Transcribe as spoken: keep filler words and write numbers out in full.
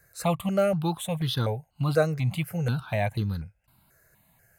सावथुना बक्स अफिसाव मोजां दिन्थिफुंनो हायाखैमोन।